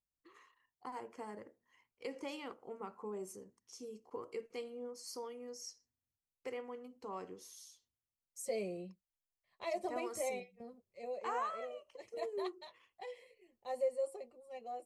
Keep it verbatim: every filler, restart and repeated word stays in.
Ai, cara, eu tenho uma coisa que co- eu tenho sonhos premonitórios. Sei. Ah, eu Então, também assim, tenho. Eu, eu, ai, eu, que tudo! às vezes eu sonho com uns negócios